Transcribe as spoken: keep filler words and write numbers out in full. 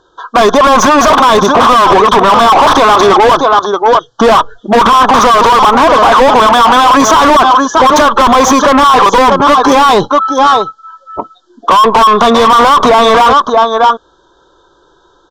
Đẩy tiếp lên giữ dốc này thì cung cờ của cái thủ mèo mèo không thể làm gì được luôn. Làm gì được luôn. Kìa, một hai cung giờ thôi bắn hết được bài gỗ của mèo mèo, mèo đi sai luôn. Một trận cầm a xê cân hai của Tôm cực kỳ hay, cực kỳ hay. Còn còn thanh niên mang lớp thì anh ấy đang thì anh ấy đang